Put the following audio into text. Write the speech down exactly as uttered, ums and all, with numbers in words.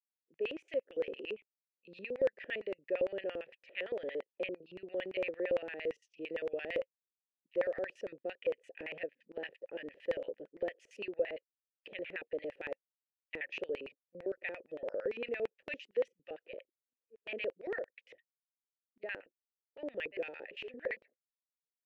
basically, you were kind of going off talent, and you one day realized, you know what, there are some buckets I have left unfilled. Let's see what can happen if I actually work out more, or, you know, push this bucket. And it worked. Yeah. Oh my gosh.